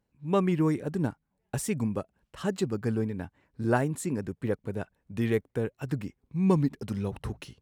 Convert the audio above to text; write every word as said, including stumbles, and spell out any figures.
ꯃꯃꯤꯔꯣꯏ ꯑꯗꯨꯅ ꯑꯁꯤꯒꯨꯝꯕ ꯊꯥꯖꯕꯒ ꯂꯣꯏꯅꯅ ꯂꯥꯏꯟꯁꯤꯡ ꯑꯗꯨ ꯄꯤꯔꯛꯄꯗ ꯗꯤꯔꯦꯛꯇꯔ ꯑꯗꯨꯒꯤ ꯃꯃꯤꯠ ꯑꯗꯨ ꯂꯥꯎꯊꯣꯛꯈꯤ ꯫